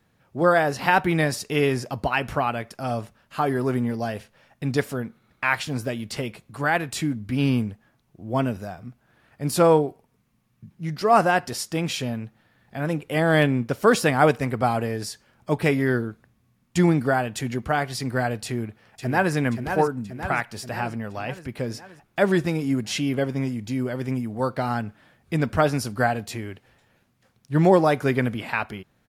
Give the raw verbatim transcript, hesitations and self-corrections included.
Whereas happiness is a byproduct of how you're living your life and different actions that you take, gratitude being one of them. And so you draw that distinction. And I think, Aaron, the first thing I would think about is, okay, you're doing gratitude, you're practicing gratitude. And that is an important is, practice is, to have is, in your life is, because is, everything that you achieve, everything that you do, everything that you work on in the presence of gratitude, you're more likely going to be happy.